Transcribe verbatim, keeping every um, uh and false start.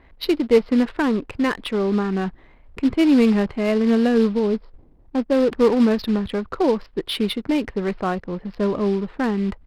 She did this in a frank, natural manner, continuing her tale in a low voice, as though it were almost a matter of course that she should make the recital to so old a friend.